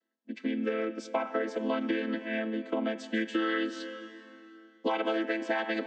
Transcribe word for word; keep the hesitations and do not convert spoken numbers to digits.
between the, the spot price of London and the COMEX futures. A lot of other things happening.